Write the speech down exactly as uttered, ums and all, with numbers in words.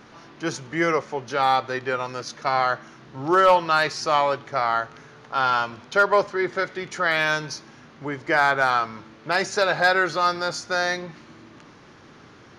Just beautiful job they did on this car. Real nice, solid car. Um, turbo three fifty trans. We've got um, nice set of headers on this thing.